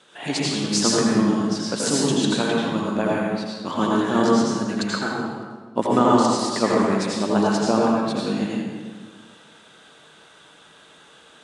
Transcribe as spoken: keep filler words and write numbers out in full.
Hastily some memoirs of soldiers crouching by the barriers behind the houses in the next corner, of masts covering us from the latest barriers over here.